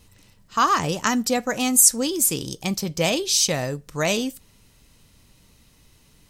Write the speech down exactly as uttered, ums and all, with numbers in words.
Hi, I'm Deborah Ann Sweezy, and today's show, Brave